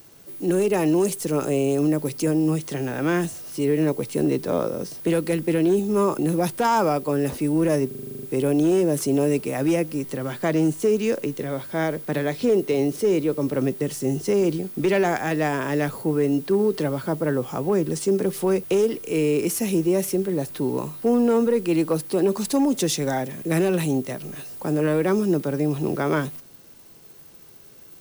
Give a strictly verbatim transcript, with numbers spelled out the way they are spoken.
No era nuestro, eh, una cuestión nuestra nada más, sino era una cuestión de todos. Pero que el peronismo no bastaba con la figura de Perón y Eva, sino de que había que trabajar en serio y trabajar para la gente en serio, comprometerse en serio, ver a la, a la, a la juventud, trabajar para los abuelos. Siempre fue él, eh, esas ideas siempre las tuvo. Un hombre que le costó, nos costó mucho llegar, ganar las internas. Cuando lo logramos no perdimos nunca más.